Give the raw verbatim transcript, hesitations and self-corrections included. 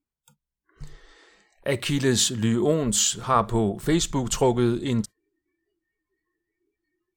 Achilles Lyons har på Facebook trukket en